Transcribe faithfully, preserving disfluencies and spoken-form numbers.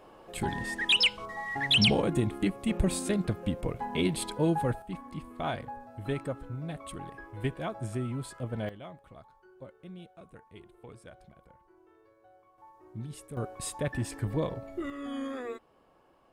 to your list. More than fifty percent of people aged over fifty-five wake up naturally without the use of an alarm clock or any other aid for that matter. Mister Status Quo.